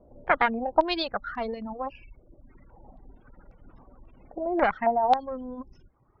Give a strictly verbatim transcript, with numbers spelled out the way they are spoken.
แต่ตอนนี้มันก็ไม่ดีกับใครเลยนะเว้ยกูไม่เหลือใครแล้วว่ามึง